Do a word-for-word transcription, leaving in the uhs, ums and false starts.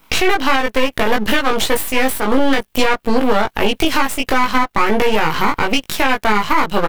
दक्षिणभारते कलभ्रवंशस्य समुन्नत्या पूर्व ऐतिहासिकाः पाण्डयाः अविख्याताः अभवन्।